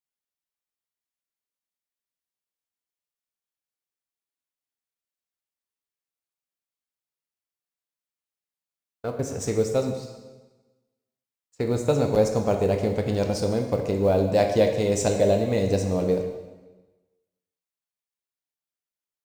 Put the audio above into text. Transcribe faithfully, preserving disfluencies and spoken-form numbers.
No, pues si gustas, si gustas me puedes compartir aquí un pequeño resumen porque igual de aquí a que salga el anime ya se me va a olvidar.